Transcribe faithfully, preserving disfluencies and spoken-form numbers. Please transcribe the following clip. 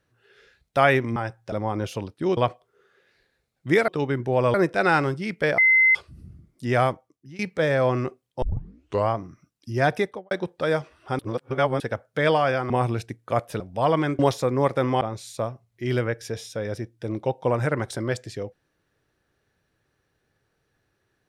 tai määrittelemaan, jos olet YouTubella. VieraTuben puolella niin tänään on J P A, ja J P on, on jääkiekkovaikuttaja, hän on sekä pelaajan mahdollisesti katsella valmentaa muassa nuorten kanssa Ilveksessä ja sitten Kokkolan Hermeksen mestisjoukkueessa.